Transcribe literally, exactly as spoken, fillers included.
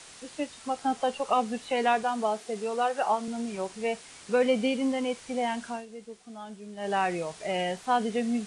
Dışarı çıkmaktan hatta çok absürt şeylerden bahsediyorlar ve anlamı yok ve böyle derinden etkileyen, kalbe dokunan cümleler yok. Ee, sadece müzik